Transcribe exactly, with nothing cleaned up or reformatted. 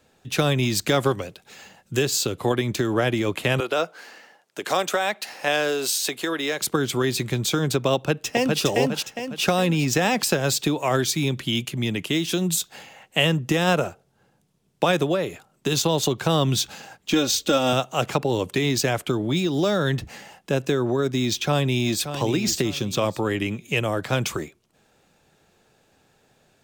Chinese government. This, according to Radio Canada. The contract has security experts raising concerns about potential, potential Chinese access to R C M P communications and data. By the way, this also comes just uh, a couple of days after we learned that there were these Chinese, Chinese police stations Chinese. operating in our country.